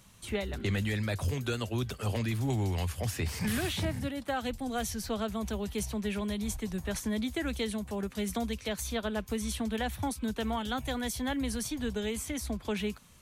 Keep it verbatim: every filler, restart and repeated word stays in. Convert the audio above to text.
Emmanuel Macron donne rendez-vous aux Français. Le chef de l'État répondra ce soir à vingt heures aux questions des journalistes et de personnalités. L'occasion pour le président d'éclaircir la position de la France, notamment à l'international, mais aussi de dresser son projet